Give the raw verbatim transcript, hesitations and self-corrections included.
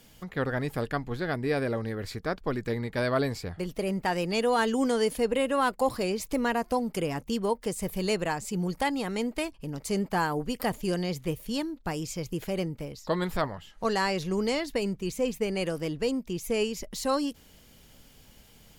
que organiza el campus de Gandía de la Universitat Politécnica de Valencia. Del treinta de enero al uno de febrero acoge este maratón creativo que se celebra simultáneamente en ochenta ubicaciones de cien países diferentes. Comenzamos. Hola, es lunes veintiséis de enero del veintiséis. Soy